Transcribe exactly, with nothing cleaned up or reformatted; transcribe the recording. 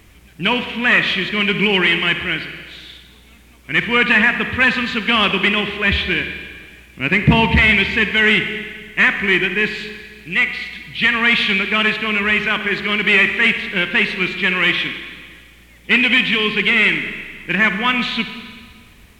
No flesh is going to glory in my presence. And if we're to have the presence of God, there'll be no flesh there. And I think Paul Cain has said very aptly that this next generation that God is going to raise up is going to be a faith, uh, faceless generation. Individuals, again, that have one su-